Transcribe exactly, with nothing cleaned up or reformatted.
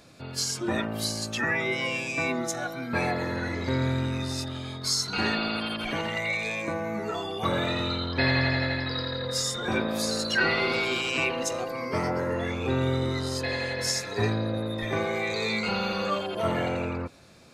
Slipstreams of memories slipping away. Slipstreams of memories slipping